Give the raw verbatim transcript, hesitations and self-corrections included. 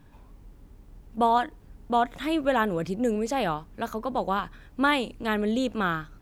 บอสบอสให้เวลาหนูอาทิตย์นึงไม่ใช่หรอแล้วเขาก็บอกว่าไม่งานมันรีบมา